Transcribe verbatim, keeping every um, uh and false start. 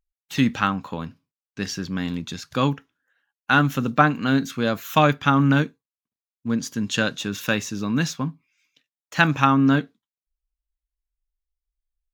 two pound coin. This is mainly just gold. And for the banknotes, we have five pound note. Winston Churchill's faces on this one. ten pound note.